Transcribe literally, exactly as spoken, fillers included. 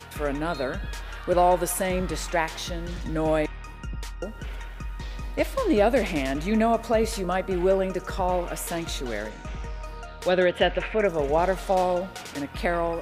for another, with all the same distraction, noise. If, on the other hand, you know a place you might be willing to call a sanctuary, whether it's at the foot of a waterfall, in a carol